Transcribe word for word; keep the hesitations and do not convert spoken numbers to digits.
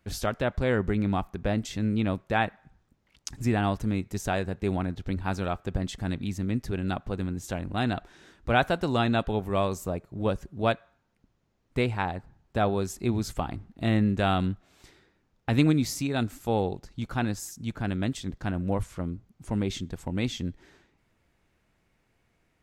start that player or bring him off the bench. And, you know, that Zidane ultimately decided that they wanted to bring Hazard off the bench, kind of ease him into it and not put him in the starting lineup. But I thought the lineup overall is like what what they had, that was, it was fine. And um, I think when you see it unfold, you kind of you kind of mentioned kind of more from formation to formation.